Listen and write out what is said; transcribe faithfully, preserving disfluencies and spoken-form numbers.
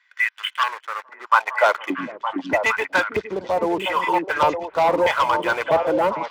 د دوستانو سره په دې باندې کار کوي. د دې د ترتیب لپاره اوس یو خپل کار هم جانب